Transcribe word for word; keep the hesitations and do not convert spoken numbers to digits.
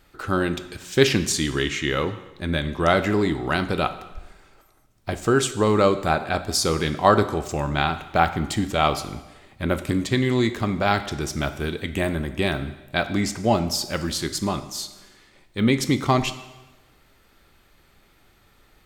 current efficiency ratio, and then gradually ramp it up. I first wrote out that episode in article format back in two thousand, and I've continually come back to this method again and again, at least once every six months. It makes me conscious